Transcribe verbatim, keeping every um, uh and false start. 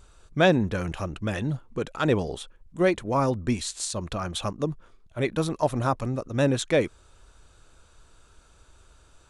Men don't hunt men, but animals. Great wild beasts sometimes hunt them, and it doesn't often happen that the men escape.